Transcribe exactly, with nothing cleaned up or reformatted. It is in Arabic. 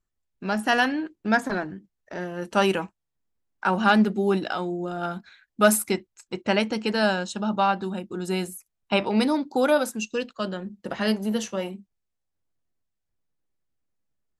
مثلا مثلا آه، طايرة او هاند بول او آه، باسكت. التلاتة كده شبه بعض وهيبقوا لذاذ. هيبقوا منهم كورة بس مش كرة قدم، تبقى حاجة جديدة شوية.